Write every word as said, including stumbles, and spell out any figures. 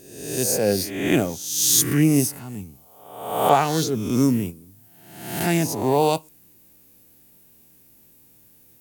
It says, you know, spring is coming, flowers are blooming, plants grow up